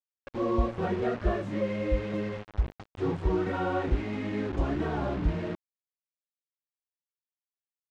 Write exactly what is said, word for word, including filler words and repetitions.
Fanya kazi, tufurahi wanaume.